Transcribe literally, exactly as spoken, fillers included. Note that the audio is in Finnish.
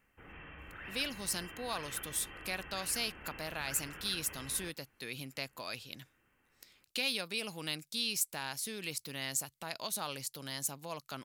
Vilhusen puolustus kertoo seikkaperäisen kiiston syytettyihin tekoihin. Keijo Vilhunen kiistää syyllistyneensä tai osallistuneensa Volkan